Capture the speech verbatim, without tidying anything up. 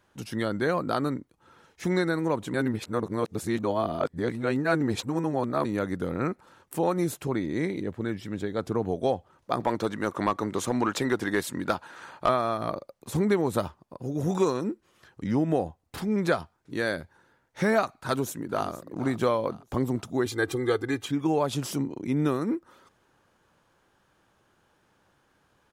중요한데요. 나는 흉내내는 건 없지만 내가 있냐님이 노노모나 이야기들 퍼니 스토리 예, 보내주시면 저희가 들어보고 빵빵 터지면 그만큼 또 선물을 챙겨드리겠습니다. 아, 성대모사 혹은 유머, 풍자, 예, 해악 다 좋습니다. 맞습니다. 우리 저 방송 듣고 계신 애청자들이 즐거워하실 수 있는